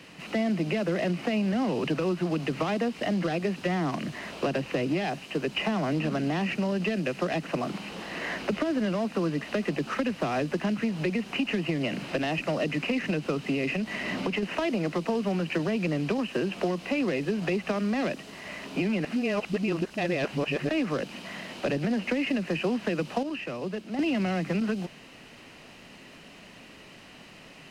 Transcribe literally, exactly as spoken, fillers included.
stand together and say no to those who would divide us and drag us down. Let us say yes to the challenge of a national agenda for excellence. The president also is expected to criticize the country's biggest teachers union, the National Education Association, which is fighting a proposal Mister Reagan endorses for pay raises based on merit. Union favorites, but administration officials say the polls show that many Americans agree.